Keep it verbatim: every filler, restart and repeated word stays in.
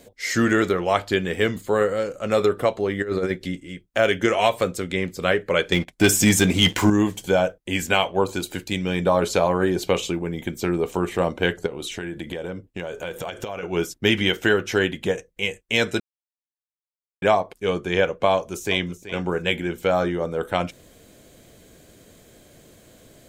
shooter. They're locked into him for a, another couple of years. I think he, he had a good offensive game tonight, but I think this season he proved that he's not worth his fifteen million dollars salary, especially when you consider the first round pick that was traded to get him. You know, I, I, I thought it was maybe a fair trade to get Anthony up. You know, they had about the same number of negative value on their contract.